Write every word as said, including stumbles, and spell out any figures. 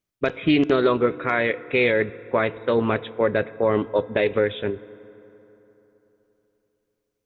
But he no longer cared quite so much for that form of diversion.